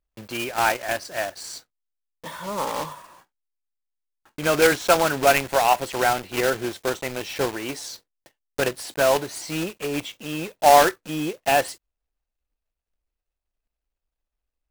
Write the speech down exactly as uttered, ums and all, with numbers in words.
D I S S. Oh. You know, there's someone running for office around here whose first name is Charisse, but it's spelled C H E R E S